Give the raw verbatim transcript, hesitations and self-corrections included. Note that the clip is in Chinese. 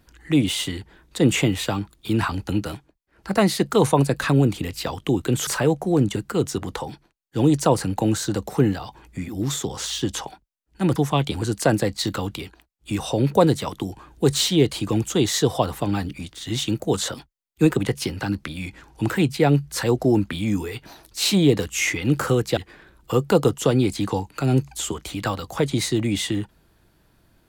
律师、证券商、银行等等。那但是各方在看问题的角度跟财务顾问就各自不同，容易造成公司的困扰与无所适从。那么出发点会是站在制高点，以宏观的角度为企业提供最适化的方案与执行过程。用一个比较简单的比喻，我们可以将财务顾问比喻为企业的全科教，而各个专业机构刚刚所提到的会计师、律师、